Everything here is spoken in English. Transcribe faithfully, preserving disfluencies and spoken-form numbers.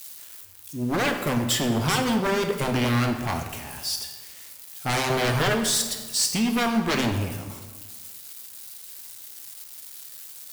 Welcome to Hollywood and Beyond Podcast. I am your host, Stephen Brittingham.